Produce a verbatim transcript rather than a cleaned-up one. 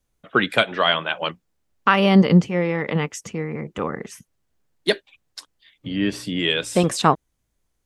pretty cut and dry on that one. High-end interior and exterior doors. Yep. Yes, yes. Thanks, Charles.